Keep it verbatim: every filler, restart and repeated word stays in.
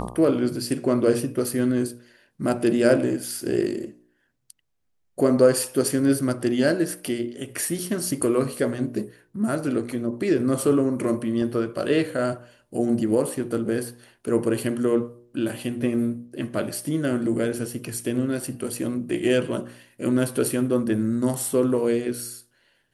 actual, es decir, cuando hay situaciones materiales, eh, cuando hay situaciones materiales que exigen psicológicamente más de lo que uno pide, no solo un rompimiento de pareja o un divorcio tal vez, pero por ejemplo la gente en, en Palestina o en lugares así que estén en una situación de guerra, en una situación donde no solo es